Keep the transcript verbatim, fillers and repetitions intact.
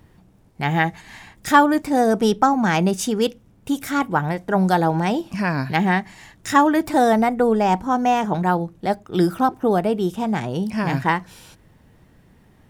นะคะเขาหรือเธอมีเป้าหมายในชีวิตที่คาดหวังตรงกับเราไหมนะคะเขาหรือเธอนั้นดูแลพ่อแม่ของเราแล้วหรือครอบครัวได้ดีแค่ไหนนะคะ